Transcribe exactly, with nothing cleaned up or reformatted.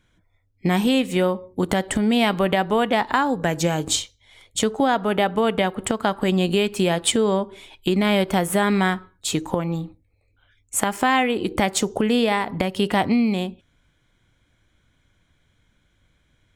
na hivyo utatumia bodaboda au bajaji. Chukua bodaboda kutoka kwenye geti ya chuo inayotazama jikoni. Safari itachukulia dakika nne.